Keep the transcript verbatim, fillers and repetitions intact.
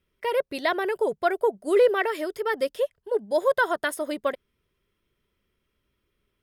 ବେକାରେ ପିଲାମାନଙ୍କ ଉପରକୁ ଗୁଳିମାଡ଼ ହେଉଥିବା ଦେଖି ମୁଁ ବହୁତ ହତାଶ ହୋଇପଡ଼େ।